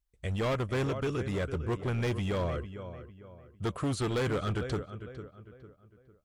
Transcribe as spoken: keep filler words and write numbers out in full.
and yard availability at the Brooklyn Navy Yard. The cruiser later undertook